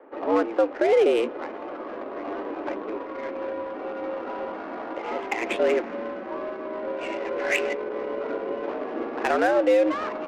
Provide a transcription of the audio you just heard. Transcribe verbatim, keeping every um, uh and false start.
Oh, it's so pretty. This is actually a, she's a person. I don't know, dude.